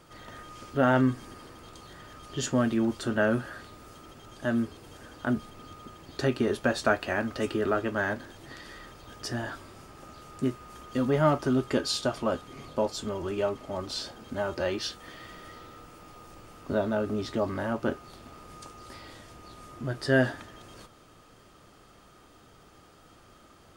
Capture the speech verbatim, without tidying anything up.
Um, just wanted you all to know. Um, I'm taking it as best I can, taking it like a man. But uh, it it'll be hard to look at stuff like Bottom or the young ones nowadays without knowing he's gone now. But but uh,